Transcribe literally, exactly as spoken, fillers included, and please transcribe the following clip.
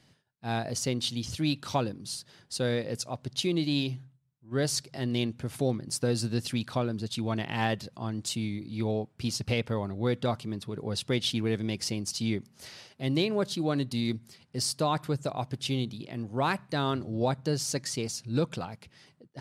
uh, essentially three columns. So it's opportunity, risk, and then performance. Those are the three columns that you want to add onto your piece of paper, on a Word document or a spreadsheet, whatever makes sense to you. And then what you want to do is start with the opportunity and write down, what does success look like?